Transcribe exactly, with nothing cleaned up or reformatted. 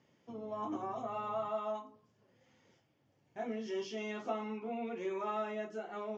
الله همج شيخا بو رواية أو